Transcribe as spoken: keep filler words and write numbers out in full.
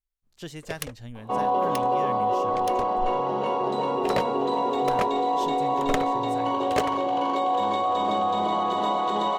这些家庭成员在二零一二年时候转盘，那事件就发生在